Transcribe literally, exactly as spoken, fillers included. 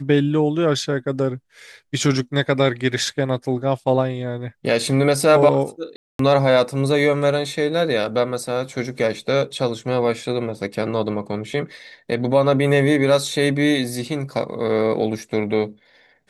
belli oluyor aşağı kadar. Bir çocuk ne kadar girişken, atılgan falan yani. Ya şimdi mesela O bazı bunlar hayatımıza yön veren şeyler ya. Ben mesela çocuk yaşta çalışmaya başladım, mesela kendi adıma konuşayım. E, bu bana bir nevi biraz şey bir zihin ka- e, oluşturdu.